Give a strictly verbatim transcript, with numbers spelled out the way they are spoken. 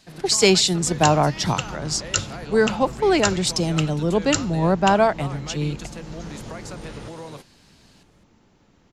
Conversations about our chakras, we're hopefully understanding a little bit more about our energy.